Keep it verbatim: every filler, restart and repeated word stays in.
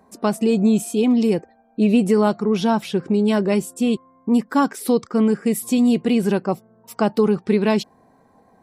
с последние семь лет и видела окружавших меня гостей не как сотканных из теней призраков, в которых превращались